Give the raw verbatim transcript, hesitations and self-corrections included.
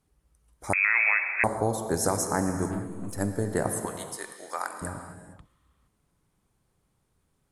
Paphos besaß einen berühmten Tempel der Aphrodite Urania.